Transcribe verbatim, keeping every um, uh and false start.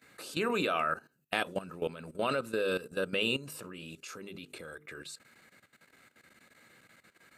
here we are at Wonder Woman, one of the, the main three Trinity characters.